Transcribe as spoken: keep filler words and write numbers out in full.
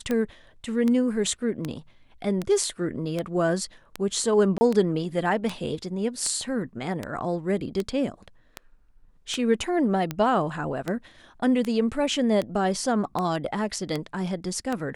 her to renew her scrutiny, and this scrutiny it was which so emboldened me that I behaved in the absurd manner already detailed. She returned my bow, however, under the impression that by some odd accident I had discovered